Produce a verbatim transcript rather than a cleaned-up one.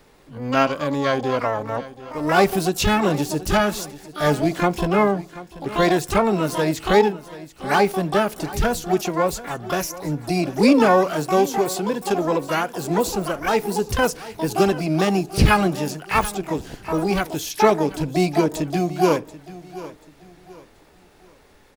Not any idea at all, no. Life is a challenge, it's a test. As we come to know, the Creator's telling us that He's created life and death to test which of us are best indeed. We know, as those who are submitted to the will of God, as Muslims, that life is a test. There's going to be many challenges and obstacles, but we have to struggle to be good, to do good.